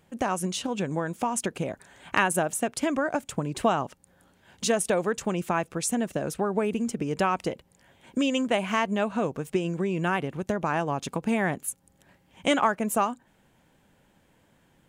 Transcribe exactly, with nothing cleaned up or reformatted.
one thousand children were in foster care as of September of twenty twelve. Just over twenty-five percent of those were waiting to be adopted, meaning they had no hope of being reunited with their biological parents. In Arkansas,